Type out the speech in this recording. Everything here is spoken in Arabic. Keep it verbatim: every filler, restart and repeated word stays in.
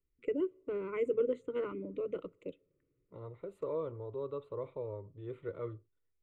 كده، فعايزة برضه اشتغل على الموضوع ده اكتر. انا بحس اه الموضوع ده بصراحة بيفرق قوي.